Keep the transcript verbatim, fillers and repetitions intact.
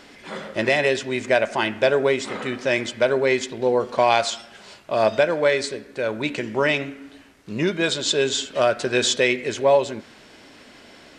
And that is, we've got to find better ways to do things, better ways to lower costs, uh, better ways that uh, we can bring new businesses uh, to this state, as well as in